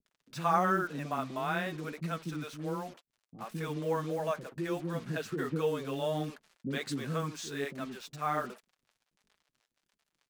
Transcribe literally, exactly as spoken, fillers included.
tired in my mind when it comes to this world. I feel more and more like a pilgrim as we're going along. Makes me homesick. I'm just tired of